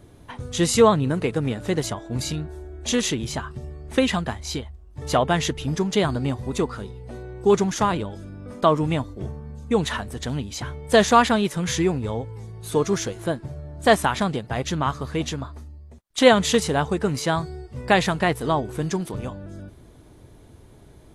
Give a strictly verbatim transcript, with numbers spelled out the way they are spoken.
只希望你能给个免费的小红心，支持一下，非常感谢。搅拌是瓶中这样的面糊就可以。锅中刷油，倒入面糊，用铲子整理一下，再刷上一层食用油，锁住水分，再撒上点白芝麻和黑芝麻，这样吃起来会更香。盖上盖子烙五分钟左右。